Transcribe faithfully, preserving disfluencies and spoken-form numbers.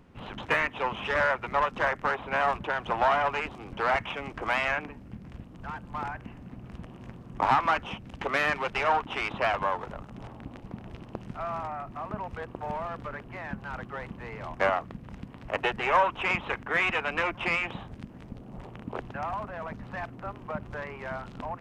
Substantial share of the military personnel in terms of loyalties and direction, command? Not much. Well, how much command would the old chiefs have over them? Uh, a little bit more, but again, not a great deal. Yeah. And did the old chiefs agree to the new chiefs? No, they'll accept them, but they uh, only